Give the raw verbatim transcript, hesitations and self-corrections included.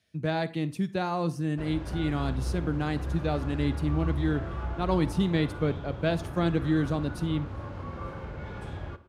back in two thousand eighteen, on December ninth, two thousand eighteen, one of your not only teammates, but a best friend of yours on the team